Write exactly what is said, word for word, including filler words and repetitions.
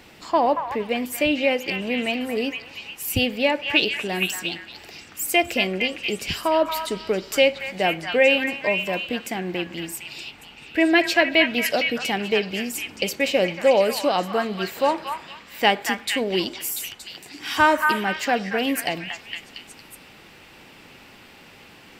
Hope prevents seizures in women with severe preeclampsia. Secondly, it helps to protect the brain of the preterm babies. Premature babies or preterm babies, especially those who are born before thirty-two weeks, have immature brains at